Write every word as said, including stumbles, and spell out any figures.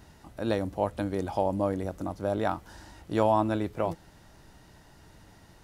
lejonparten vill ha möjligheten att välja. Jag och Anneli pratar